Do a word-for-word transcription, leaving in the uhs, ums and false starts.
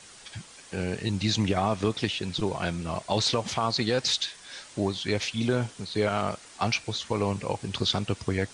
in diesem Jahr wirklich in so einer Auslaufphase jetzt, wo sehr viele, sehr anspruchsvolle und auch interessante Projekte